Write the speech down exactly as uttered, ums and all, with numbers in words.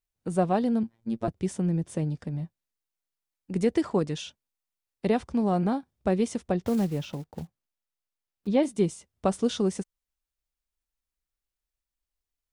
заваленном неподписанными ценниками. «Где ты ходишь?» — рявкнула она, повесив пальто на вешалку. «Я здесь», — послышалось